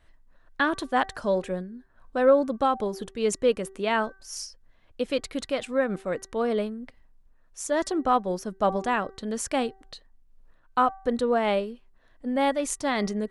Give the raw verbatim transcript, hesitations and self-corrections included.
Out of that cauldron, where all the bubbles would be as big as the Alps, if it could get room for its boiling, certain bubbles have bubbled out and escaped. Up and away, and there they stand in the